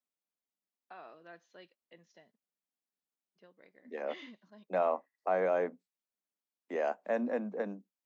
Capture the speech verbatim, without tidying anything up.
Oh, that's like instant deal breaker. Yeah. Like No, I I Yeah, and and and